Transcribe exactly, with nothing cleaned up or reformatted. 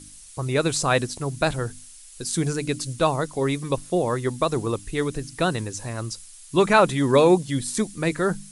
On the other side, it's no better. As soon as it gets dark, or even before, your brother will appear with his gun in his hands. Look out, you rogue, you soup maker!